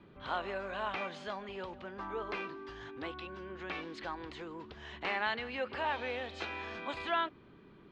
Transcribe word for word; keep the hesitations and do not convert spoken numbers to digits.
Of your hours on the open road, making dreams come true. And I knew your courage was strong.